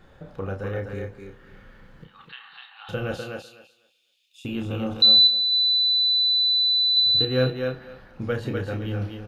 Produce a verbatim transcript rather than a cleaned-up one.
por la tarea que ustedes siguiendo material, me parece que también